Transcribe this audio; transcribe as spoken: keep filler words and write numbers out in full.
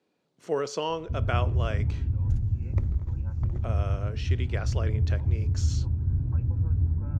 For a song about like uh, shitty gaslighting techniques,